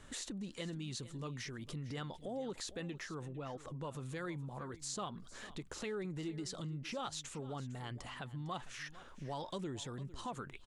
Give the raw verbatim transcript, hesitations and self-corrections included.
Most of the enemies of luxury condemn all expenditure of wealth above a very moderate sum, declaring that it is unjust for one man to have much, while others are in poverty.